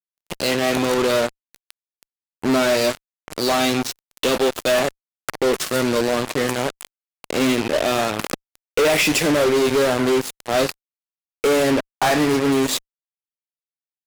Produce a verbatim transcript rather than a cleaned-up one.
and I mowed uh, my lines double fat, quote from the Lawn Care Nut, and uh, it actually turned out really good. I'm really surprised, and I didn't even use